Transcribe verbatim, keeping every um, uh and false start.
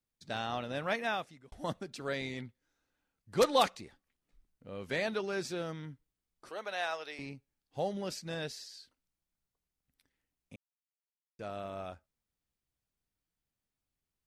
down. And then right now, if you go on the drain, good luck to you. Uh, vandalism, criminality, homelessness, and uh,